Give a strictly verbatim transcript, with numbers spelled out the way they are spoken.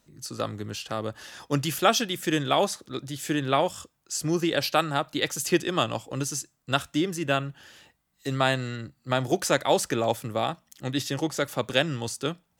zusammengemischt habe. Und die Flasche, die für den Lauch, die ich für den Lauch-Smoothie erstanden habe, die existiert immer noch. Und es ist, nachdem sie dann in meinen, meinem Rucksack ausgelaufen war und ich den Rucksack verbrennen musste,